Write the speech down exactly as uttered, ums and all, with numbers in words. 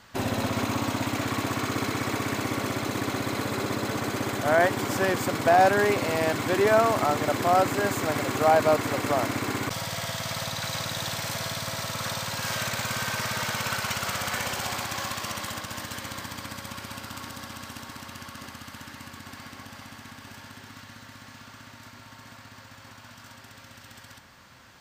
Alright, to save some battery and video, I'm going to pause this and I'm going to drive out to the front.